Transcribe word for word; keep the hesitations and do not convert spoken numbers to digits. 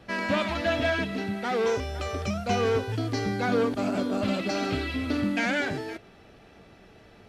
Doomu ndongo kaw kaw kaw ba ba ba